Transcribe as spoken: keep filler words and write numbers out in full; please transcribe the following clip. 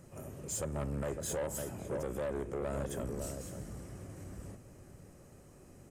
Someone makes off with a valuable item.